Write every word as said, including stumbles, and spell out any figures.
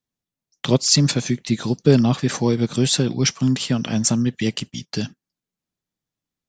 Trotzdem verfügt die Gruppe nach wie vor über größere ursprüngliche und einsame Berggebiete.